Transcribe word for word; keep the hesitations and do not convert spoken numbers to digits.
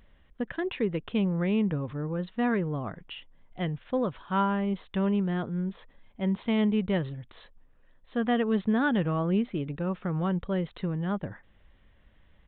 The country the king reigned over was very large, and full of high, stony mountains and sandy deserts, so that it was not at all easy to go from one place to another.